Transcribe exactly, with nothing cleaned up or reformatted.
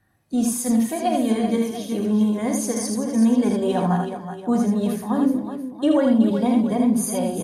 Yessenfalay-d tiktiwin-ines s wudem ilelli, udem yeffɣen i wayen yellan d amensay.